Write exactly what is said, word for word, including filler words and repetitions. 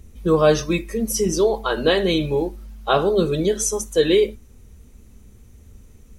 Il n'aura joué qu'une saison à Nanaimo avant de venir s'installer